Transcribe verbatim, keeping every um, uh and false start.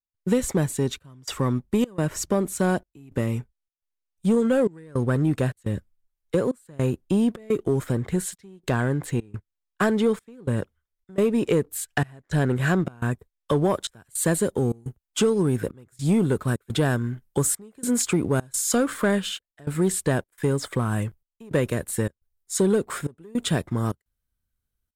This message comes from B O F sponsor eBay. You'll know real when you get it. It'll say eBay Authenticity Guarantee. And you'll feel it. Maybe it's a head-turning handbag, a watch that says it all, jewelry that makes you look like the gem, or sneakers and streetwear so fresh every step feels fly. eBay gets it. So look for the blue check mark